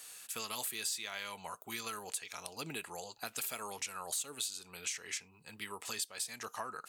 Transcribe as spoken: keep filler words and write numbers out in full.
Philadelphia C I O Mark Wheeler will take on a limited role at the Federal General Services Administration and be replaced by Sandra Carter.